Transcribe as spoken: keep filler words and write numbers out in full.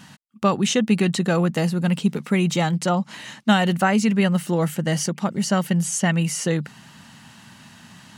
but we should be good to go with this. We're going to keep it pretty gentle. Now, I'd advise you to be on the floor for this, so pop yourself in semi-soup.